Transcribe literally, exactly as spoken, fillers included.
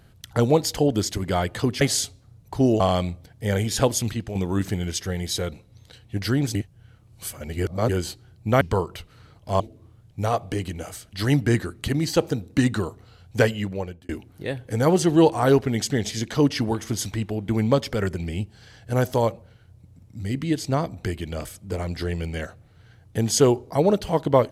I once told this to a guy, Coach, nice, cool, um, and he's helped some people in the roofing industry, and he said, your dreams need finding it because not Bert, um, not big enough. Dream bigger. Give me something bigger that you want to do. Yeah. And that was a real eye-opening experience. He's a coach who works with some people doing much better than me, and I thought, maybe it's not big enough that I'm dreaming there. And so I want to talk about